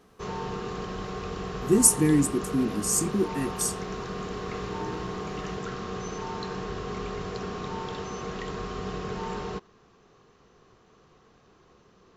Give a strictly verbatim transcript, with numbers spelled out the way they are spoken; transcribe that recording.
This varies between a single X